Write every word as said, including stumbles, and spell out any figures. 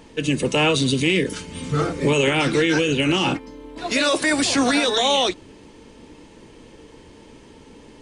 For thousands of years, whether I agree with it or not. You know, if it was Sharia law...